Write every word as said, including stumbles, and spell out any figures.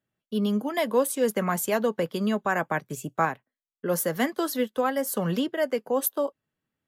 Y ningún negocio es demasiado pequeño para participar. Los eventos virtuales son libres de costo